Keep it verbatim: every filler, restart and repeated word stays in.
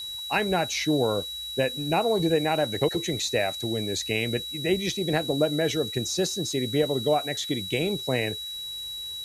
I'm not sure that not only do they not have the coaching staff to win this game, but they just even have the measure of consistency to be able to go out and execute a game plan